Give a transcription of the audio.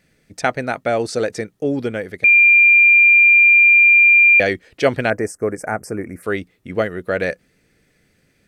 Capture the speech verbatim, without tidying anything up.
Tapping that bell, selecting all the notifications. Jump in our Discord. It's absolutely free. You won't regret it.